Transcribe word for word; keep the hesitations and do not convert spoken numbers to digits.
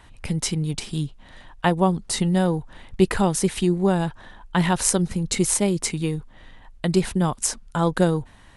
continued he, I want to know, because if you were, I have something to say to you, and if not, I'll go.